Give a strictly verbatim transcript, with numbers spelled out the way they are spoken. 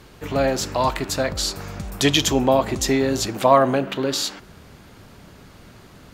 Players, architects, digital marketeers, environmentalists.